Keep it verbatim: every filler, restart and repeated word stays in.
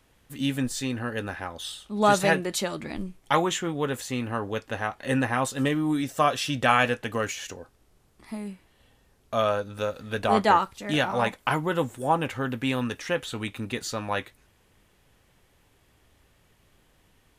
even seen her in the house. Loving had, the children. I wish we would have seen her with the ho- in the house, and maybe we thought she died at the grocery store. Who? Uh, the, the doctor. The doctor. Yeah, oh. like, I would have wanted her to be on the trip so we can get some, like...